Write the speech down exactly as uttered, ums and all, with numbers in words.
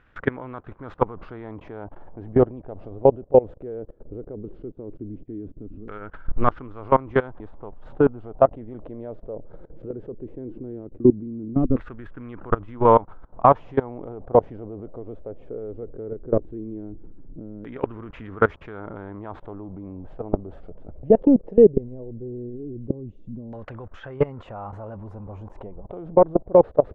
o natychmiastowe przejęcie zbiornika przez Wody Polskie. Rzeka Bystrzyca oczywiście jest też w naszym zarządzie. Jest to wstyd, że takie wielkie miasto czterystotysięczne jak Lublin nadal sobie z tym nie poradziło, a się prosi, żeby wykorzystać rzekę rekreacyjnie i odwrócić wreszcie miasto Lublin w stronę Bystrzycy. W jakim trybie miałoby dojść do tego przejęcia Zalewu Zębożyckiego? To jest bardzo prosta